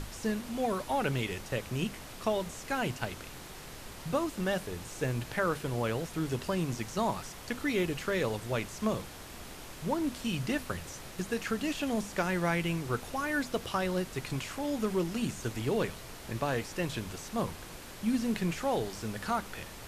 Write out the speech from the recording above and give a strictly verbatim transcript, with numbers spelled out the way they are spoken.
and more automated technique called sky typing. Both methods send paraffin oil through the plane's exhaust to create a trail of white smoke. One key difference is that traditional skywriting requires the pilot to control the release of the oil, and by extension the smoke, using controls in the cockpit.